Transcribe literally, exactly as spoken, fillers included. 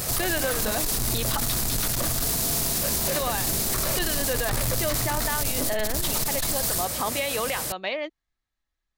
对对对对对，一炮。对对对对对对，就相当于嗯，你开的车怎么旁边有两个没人？